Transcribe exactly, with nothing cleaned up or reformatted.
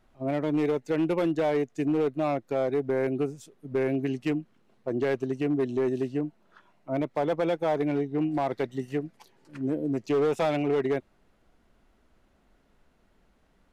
അങ്ങനെ തന്നെ ഇരുപത്തിരണ്ട് പഞ്ചായത്തിൽ നിന്ന് വരുന്ന ആൾക്കാർ ബാങ്ക് ബാങ്കിലേക്കും പഞ്ചായത്തിലേക്കും വില്ലേജിലേക്കും അങ്ങനെ പല പല കാര്യങ്ങളിലേക്കും മാർക്കറ്റിലേക്കും നിത്യോപയോഗ സാധനങ്ങൾ മേടിക്കാൻ